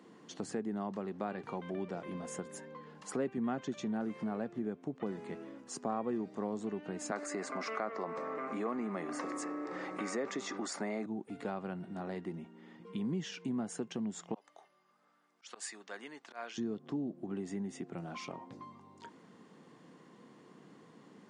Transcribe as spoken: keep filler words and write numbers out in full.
što sedi na obali bare kao Buda, ima srce. Slepi mačići nalik na lepljive pupoljke spavaju u prozoru kraj saksije s muškatlom i oni imaju srce. I zečić u snegu i gavran na ledini. I miš ima srčanu sklopku. Što si u daljini tražio, tu u blizini si pronašao.